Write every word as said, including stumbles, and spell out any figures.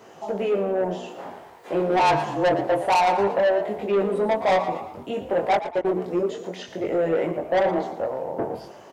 Pedimos, em meados do ano passado, que queríamos uma cópia. E, por acaso, também pedimos por, em papel, mas